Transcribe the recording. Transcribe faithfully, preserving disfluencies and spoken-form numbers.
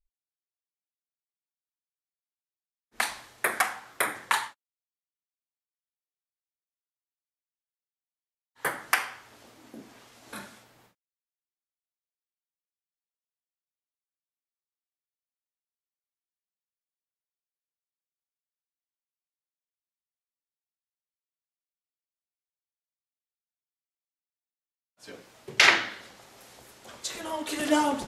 Check it out, get it out!